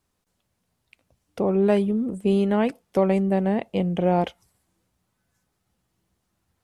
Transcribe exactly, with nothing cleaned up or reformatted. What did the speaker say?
தொல்லையும் வீணாய்த் தொலைந்தன" என்றார்.